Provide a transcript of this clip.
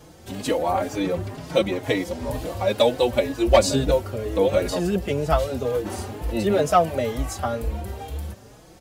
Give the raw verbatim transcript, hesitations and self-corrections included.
啤酒啊，还是有特别配什么东西，还是都都可以是万能吃都可以，都可以。其实平常日都会吃，嗯、基本上每一餐